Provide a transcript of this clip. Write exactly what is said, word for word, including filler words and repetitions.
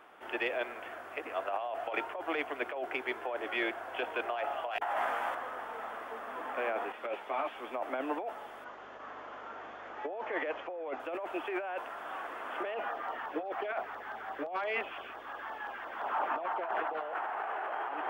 Did it and hit it on the half volley. Probably from the goalkeeping point of view, just a nice height. As his first pass was not memorable. Walker gets forward. Don't often see that. Smith, Walker, Wise. Not got the ball.